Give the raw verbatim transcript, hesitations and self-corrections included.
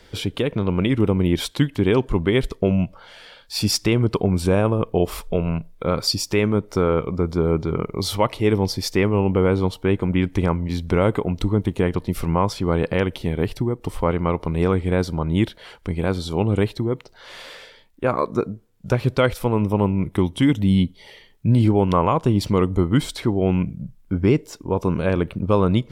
Als je kijkt naar de manier hoe men hier structureel probeert om systemen te omzeilen of om uh, systemen te, de, de, de zwakheden van systemen, bij wijze van spreken, om die te gaan misbruiken om toegang te krijgen tot informatie waar je eigenlijk geen recht toe hebt, of waar je maar op een hele grijze manier, op een grijze zone recht toe hebt. Ja, de, dat getuigt van een, van een cultuur die niet gewoon nalatig is, maar ook bewust gewoon weet wat hem eigenlijk wel en niet